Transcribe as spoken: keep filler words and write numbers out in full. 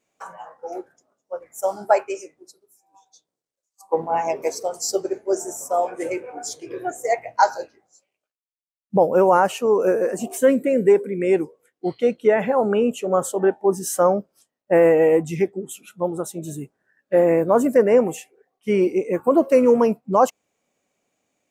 Outra tipo de conexão não vai ter recurso do FUST, como a questão de sobreposição de recursos. O que você acha disso? Bom, eu acho... A gente precisa entender primeiro o que, que é realmente uma sobreposição é, de recursos, vamos assim dizer. É, nós entendemos que é, quando eu tenho uma... Nós